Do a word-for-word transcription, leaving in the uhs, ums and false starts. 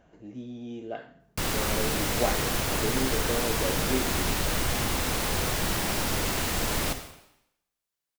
Lee light the white only the the red